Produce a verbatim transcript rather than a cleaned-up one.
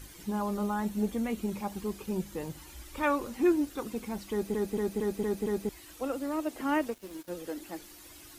now on the line from the Jamaican capital, Kingston. Carol, who is Doctor Castro? Well, it was a rather tired-looking President Castro.